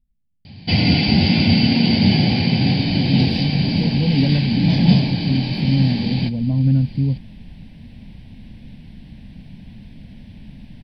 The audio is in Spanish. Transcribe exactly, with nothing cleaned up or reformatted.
Bueno, igual la igual más o menos antigua.